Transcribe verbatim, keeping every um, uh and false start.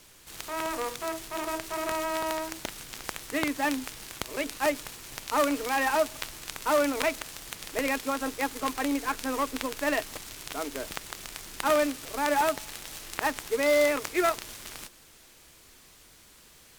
Listen, Richtreich, Augen geradeaus, Augen rechts. Delegationsland erste Kompanie mit achtzehn Roten zur Stelle. Danke. Augen geradeaus, das Gewehr über.